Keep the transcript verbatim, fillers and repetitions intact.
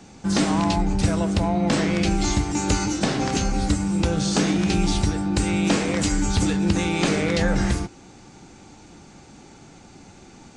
Song, telephone rings, splitting the sea, splitting the air, splitting the air.